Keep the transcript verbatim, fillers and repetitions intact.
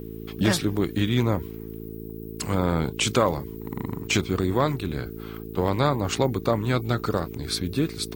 Да. Если бы Ирина э, читала четверо Евангелия, то она нашла бы там неоднократные свидетельства